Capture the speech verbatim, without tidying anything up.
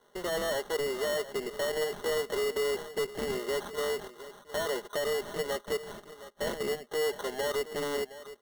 Commodity